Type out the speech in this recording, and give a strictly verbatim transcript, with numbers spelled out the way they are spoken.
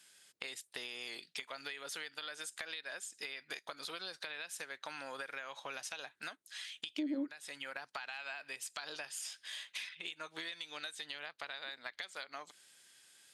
este, que cuando iba subiendo las escaleras, eh, de, cuando subes las escaleras se ve como de reojo la sala, ¿no? Y que uh-huh. vio una señora parada de espaldas y no vive ninguna señora parada en la casa, ¿no?